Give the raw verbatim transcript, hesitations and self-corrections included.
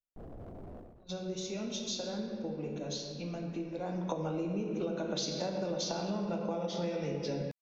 Les audicions seran públiques i mantindran com a límit la capacitat de la sala en la qual es realitzen.